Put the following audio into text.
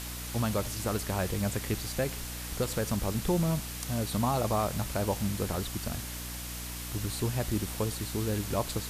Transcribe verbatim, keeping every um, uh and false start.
oh mein Gott, das ist alles geheilt, dein ganzer Krebs ist weg. Du hast zwar jetzt noch ein paar Symptome, äh, ist normal, aber nach drei Wochen sollte alles gut sein. Du bist so happy, du freust dich so sehr, du glaubst das